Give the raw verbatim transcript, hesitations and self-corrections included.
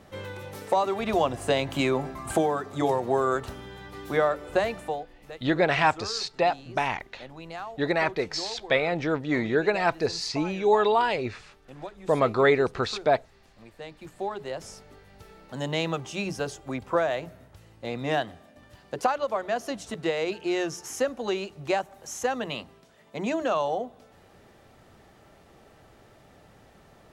Father, we do want to thank you for your word. We are thankful that you're going to have to step back. You're going to have to expand your view. You're going to have to see your life from a greater perspective. And we thank you for this. In the name of Jesus, we pray. Amen. The title of our message today is simply Gethsemane. And you know